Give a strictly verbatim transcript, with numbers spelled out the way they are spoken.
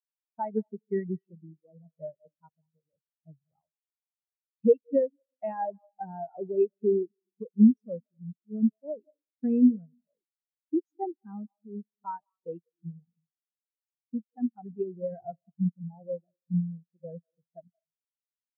cybersecurity should be right up there at the top of the list as well. Take this as uh, a way to put resources into your employees, train your employees, teach them how to spot fake emails, teach them how to be aware of potential malware that's coming into their system.